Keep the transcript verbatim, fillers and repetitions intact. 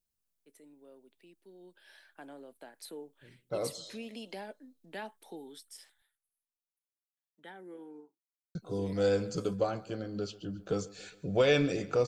getting well with people and all of that. So That's... it's really that that post, that role. Cool, man, to the banking industry, because when a customer